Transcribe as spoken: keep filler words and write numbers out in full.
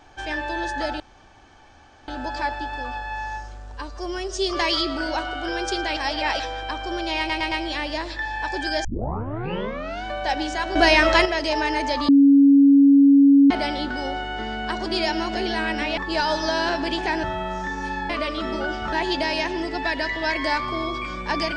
yang tulus dari lubuk hatiku. Aku mencintai ibu, aku pun mencintai ayah. Aku menyayangi ayah, aku juga tak bisa aku bayangkan bagaimana jadi dan ibu. Aku tidak mau kehilangan ayah. Ya Allah, berikan dan ibu hidayahmu kepada keluargaku agar